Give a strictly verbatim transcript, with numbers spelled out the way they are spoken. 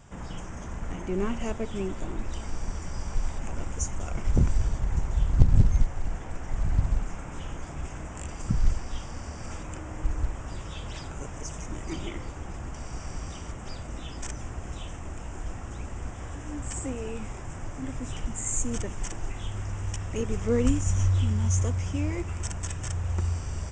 I do not have a green thumb. How about this flower? Put this plant right here. Let's see. I wonder if we can see the baby birdies nestled up here.